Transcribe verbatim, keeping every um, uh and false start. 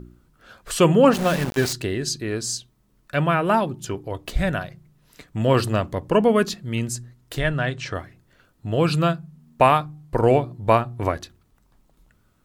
So можно in this case is am I allowed to or can I? Можно попробовать means can I try? Можно попробовать.